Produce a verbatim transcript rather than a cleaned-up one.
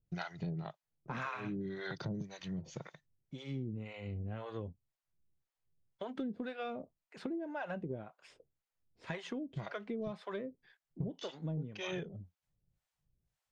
な、みたいな、そうああ、いう感じになりましたね。いいね。なるほど。本当にそれが、それがまあ、なんていうか、最初きっかけはそれもっと前にはあるかな。